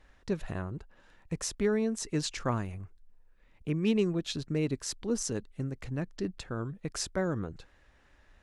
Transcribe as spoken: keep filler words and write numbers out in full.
hand, experience is trying, a meaning which is made explicit in the connected term experiment.